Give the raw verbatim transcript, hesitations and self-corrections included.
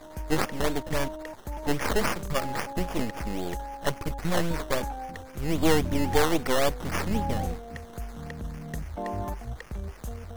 This command account insists upon speaking to you and pretends that you're, you're very glad to see him.